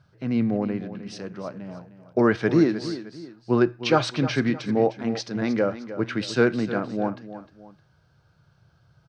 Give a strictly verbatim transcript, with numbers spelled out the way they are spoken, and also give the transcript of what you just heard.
any more needed to be said right now? Or if it is, will it just contribute to more angst and anger, which we certainly don't want?